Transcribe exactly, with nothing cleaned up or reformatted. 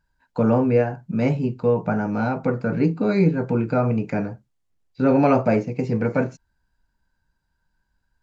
Colombia, México, Panamá, Puerto Rico y República Dominicana. Esos son como los países que siempre participan.